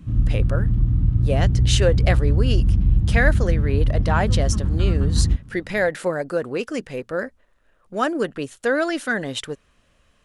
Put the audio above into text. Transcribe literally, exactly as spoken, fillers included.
paper. Yet, should every week carefully read a digest of news prepared for a good weekly paper, one would be thoroughly furnished with